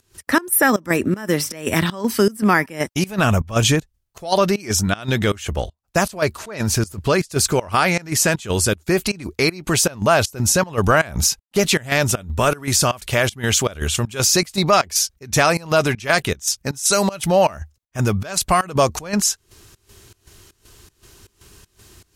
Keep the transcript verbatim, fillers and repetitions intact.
Come celebrate Mother's Day at Whole Foods Market. Even on a budget, quality is non-negotiable. That's why Quince is the place to score high-end essentials at fifty to eighty percent less than similar brands. Get your hands on buttery soft cashmere sweaters from just sixty bucks, Italian leather jackets, and so much more. And the best part about Quince?